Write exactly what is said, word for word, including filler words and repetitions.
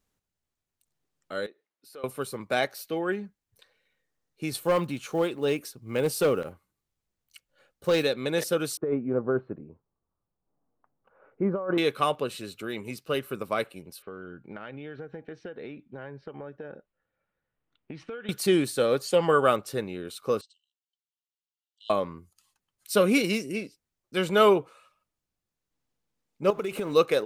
All right. So for some backstory, he's from Detroit Lakes, Minnesota. Played at Minnesota State University. He's already accomplished his dream. He's played for the Vikings for nine years, I think they said. Eight, nine, something like that. He's thirty-two, so it's somewhere around ten years, close. Um, so he, he, he there's no, nobody can look at